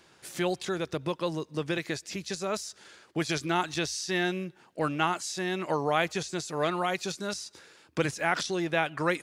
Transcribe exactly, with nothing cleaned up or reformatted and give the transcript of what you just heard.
filter that the book of Le- Leviticus teaches us, which is not just sin or not sin or righteousness or unrighteousness, but it's actually that great